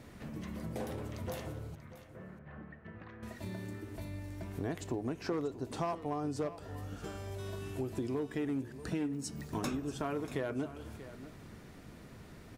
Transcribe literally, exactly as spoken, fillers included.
Next, we'll make sure that the top lines up with the locating pins on either side of the cabinet.